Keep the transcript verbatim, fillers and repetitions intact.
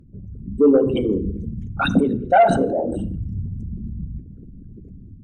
de lo que acertarse a eso.